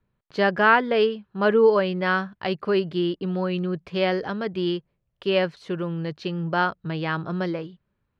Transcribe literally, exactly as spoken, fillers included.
ꯖꯒꯥ ꯂꯩ, ꯃꯔꯨꯑꯣꯏꯅ ꯑꯩꯈꯣꯏꯒꯤ ꯏꯃꯣꯏꯅꯨꯊꯦꯜ ꯑꯃꯗꯤ ꯀꯦꯚ ꯁꯨꯔꯨꯡꯅꯆꯤꯡꯕ ꯃꯌꯥꯝ ꯑꯃ ꯂꯩ꯫